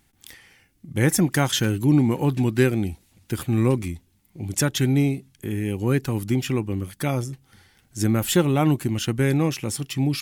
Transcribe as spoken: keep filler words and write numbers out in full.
בעצם כך שהארגון הוא מאוד מודרני, טכנולוגי, ומצד שני רואה את העובדים שלו במרכז, זה מאפשר לנו כמשאבי אנוש לעשות שימוש